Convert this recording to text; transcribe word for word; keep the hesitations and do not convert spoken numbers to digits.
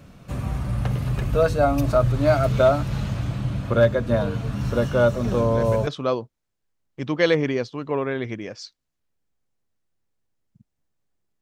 Terus yang satunya ada bracketnya, bracket untuk de su lado. ¿Y tú qué elegirías? ¿Tú qué color elegirías?